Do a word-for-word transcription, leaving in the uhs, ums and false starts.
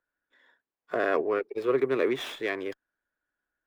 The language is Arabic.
آآ وبالنسبة لي الجبنة القريش يعني